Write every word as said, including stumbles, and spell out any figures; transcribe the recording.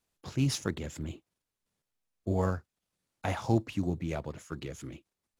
please forgive me, or I hope you will be able to forgive me.